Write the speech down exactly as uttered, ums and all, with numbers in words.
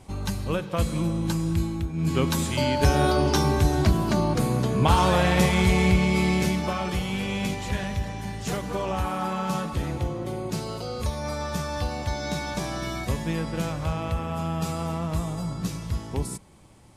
letadlům do křídel. Malej balíček čokolády, tobě drahá.